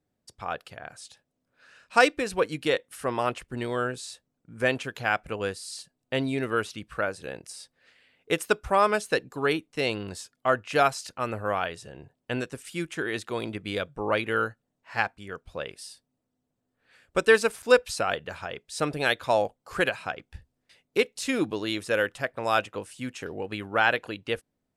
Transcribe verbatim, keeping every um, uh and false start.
podcast. Hype is what you get from entrepreneurs, venture capitalists, and university presidents. It's the promise that great things are just on the horizon and that the future is going to be a brighter, happier place. But there's a flip side to hype, something I call criti-hype. It too believes that our technological future will be radically different